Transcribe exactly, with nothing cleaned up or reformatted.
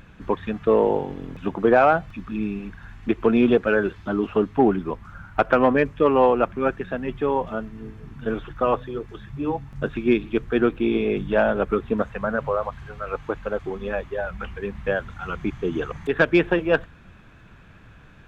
por ciento recuperada y disponible para el, para el uso del público. Hasta el momento lo, las pruebas que se han hecho, han, el resultado ha sido positivo, así que yo espero que ya la próxima semana podamos tener una respuesta a la comunidad ya referente a, a la pista de hielo. Esa pieza ya